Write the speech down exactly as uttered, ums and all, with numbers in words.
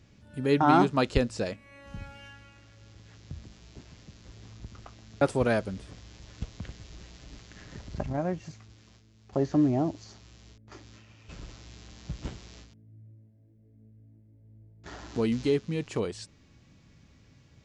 You made huh? me use my Kensei. That's what happened. I'd rather just play something else. Well, you gave me a choice.